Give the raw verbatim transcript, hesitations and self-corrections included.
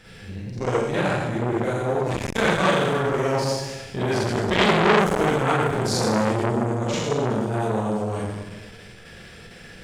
But yeah, you would have gotten old like everybody else. It is being worth one hundred percent. You're much older than that along the way.